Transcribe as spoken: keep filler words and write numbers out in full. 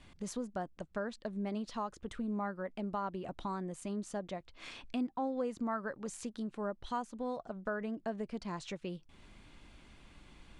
This was but the first of many talks between Margaret and Bobby upon the same subject, and always Margaret was seeking for a possible averting of the catastrophe.